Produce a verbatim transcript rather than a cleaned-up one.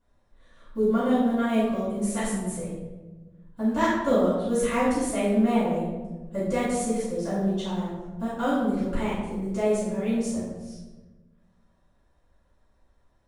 with monomaniacal incessancy, and that thought was how to save Mary, her dead sister's only child, her own little pet in the days of her innocence.